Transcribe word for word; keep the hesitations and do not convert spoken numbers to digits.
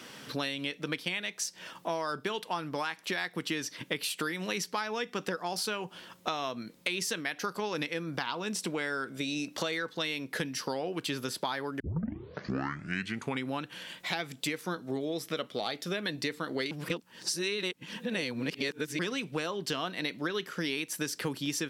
playing it. The mechanics are built on blackjack, which is extremely spy-like, but they're also um, asymmetrical and imbalanced, where the player playing Control, which is the spy organization, Agent twenty-one, have different rules that apply to them in different ways. It's really well done, and it really creates this cohesive